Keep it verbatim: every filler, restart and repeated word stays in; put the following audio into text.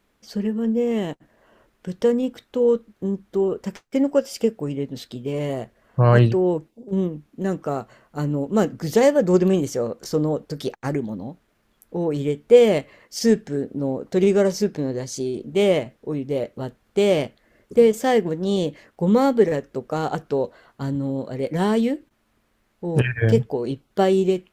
それはね、豚肉と、うんと、たけのこ私結構入れるの好きで、はい。あと、うん、なんか、あの、まあ、具材はどうでもいいんですよ。その時あるものを入れて、スープの、鶏ガラスープの出汁で、お湯で割って、で、最後に、ごま油とか、あと、あの、あれ、ラー油を結ええ構いっぱい入れ